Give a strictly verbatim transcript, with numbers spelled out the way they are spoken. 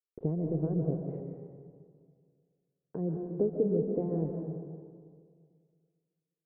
Janet Ivanovich. I'd spoken with Dad.